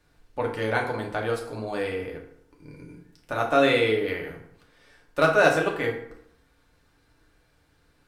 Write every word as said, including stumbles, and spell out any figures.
porque eran comentarios como de... Trata de... Trata de hacer lo que...